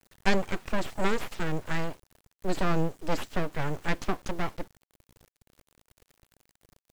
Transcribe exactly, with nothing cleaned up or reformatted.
And of course, last time I was on this program, I talked about the